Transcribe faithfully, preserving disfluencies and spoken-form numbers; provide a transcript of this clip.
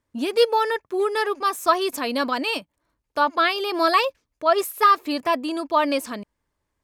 यदि बनोट पूर्ण रूपमा सही छैन भने तपाईँले मलाई पैसा फिर्ता दिनुपर्नेछ नि।